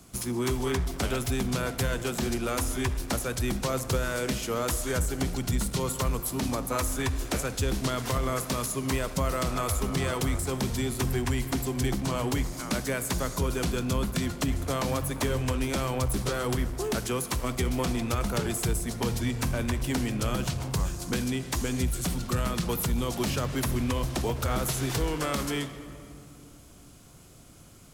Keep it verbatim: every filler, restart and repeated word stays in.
The way, way, I just did my guy, I just did relax it. As I did pass by, I reach your ass. I say, me could discuss one or two matters. As I check my balance, now so me a para, now so me a week, seven days of a week, to make my week. I guess if I call them, they're not the pick. I want to get money, I want to buy a whip. I just want to get money, now carry sexy body, and Nicki Minaj. Many, many things for grand, but you know go shop if we know what I see. Oh, my amigo.